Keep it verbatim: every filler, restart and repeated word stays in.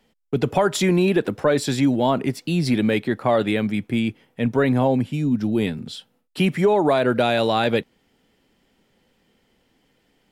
With the parts you need at the prices you want, it's easy to make your car the M V P and bring home huge wins. Keep your ride or die alive at